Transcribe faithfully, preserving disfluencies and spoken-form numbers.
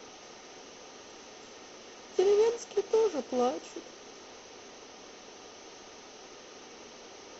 деревенские тоже плачут.